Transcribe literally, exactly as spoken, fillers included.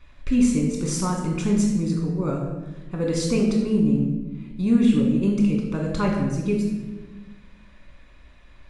Pieces, besides intrinsic musical worth, have a distinct meaning, usually indicated by the titles he gives them.